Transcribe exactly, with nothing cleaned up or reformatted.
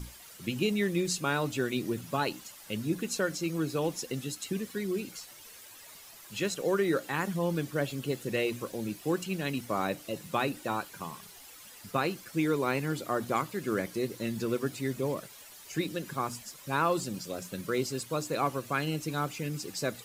Begin your new smile journey with Byte, and you could start seeing results in just two to three weeks. Just order your at-home impression kit today for only fourteen ninety-five at byte dot com. Byte clear aligners are doctor-directed and delivered to your door. Treatment costs thousands less than braces, plus they offer financing options, accept